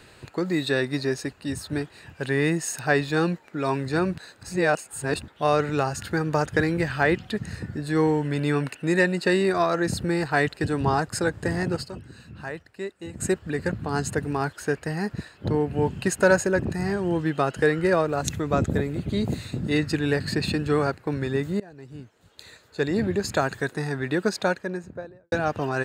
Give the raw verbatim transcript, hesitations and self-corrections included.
को दी जाएगी, जैसे कि इसमें race, high jump, long jump और लास्ट में हम बात करेंगे हाइट, जो मिनिमम कितनी रहनी चाहिए। और इसमें हाइट के जो मार्क्स लगते हैं दोस्तों, हाइट के एक से लेकर पाँच तक मार्क्स रहते हैं, तो वो किस तरह से लगते हैं वो भी बात करेंगे। और लास्ट में बात करेंगे कि एज रिलैक्सेशन जो आपको मिलेगी या नहीं। चलिए वीडियो स्टार्ट करते हैं। वीडियो को स्टार्ट करने से पहले अगर आप हमारे